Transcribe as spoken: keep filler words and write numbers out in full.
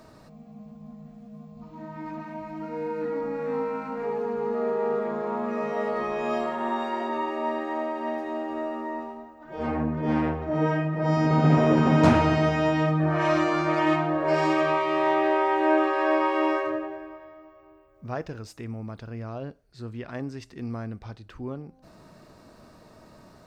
Weiteres Demomaterial sowie Einsicht in meine Partituren